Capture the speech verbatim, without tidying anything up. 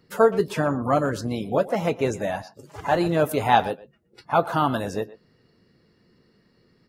You've heard the term runner's knee. What the heck is that? How do you know if you have it? How common is it?